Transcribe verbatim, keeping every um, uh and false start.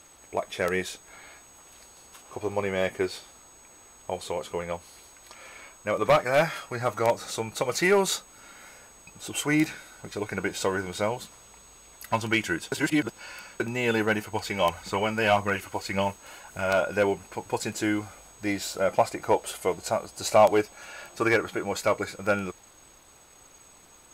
black cherries, a couple of money makers, all sorts going on. Now at the back there we have got some tomatillos, some swede, which are looking a bit sorry for themselves, and some beetroots. They're nearly ready for potting on, so when they are ready for potting on, uh, they will be put into these uh, plastic cups for the to start with, so they get a bit more established, and then